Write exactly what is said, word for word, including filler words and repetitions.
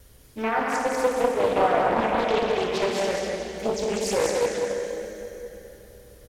Not specifically or immediately just as research.